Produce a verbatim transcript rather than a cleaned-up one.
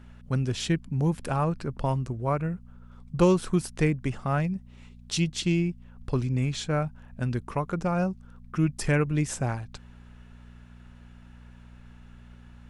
When the ship moved out upon the water, those who stayed behind, Gigi, Polynesia, and the crocodile, grew terribly sad.